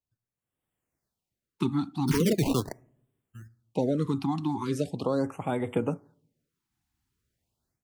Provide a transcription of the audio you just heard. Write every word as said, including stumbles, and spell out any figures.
طب طب بقول لك إيه؟ طب انا كنت برضو عايز اخد رايك في حاجه كده.